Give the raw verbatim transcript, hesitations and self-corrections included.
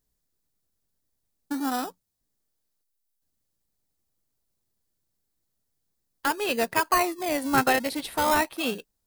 Aham. Amiga, capaz mesmo. Agora deixa eu te falar aqui.